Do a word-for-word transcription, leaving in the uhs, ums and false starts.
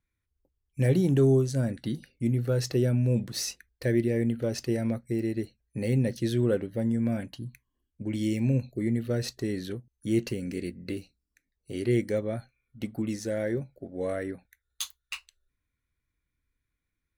Nali ndowooza nti yunivasite ya Mubs ttabi lya yunivasite ya Makerere naye nakizuula luvannyuma nti buli emu ku yunivasite ezo yeetengeredde era egaba diguli zaayo ku bwayo.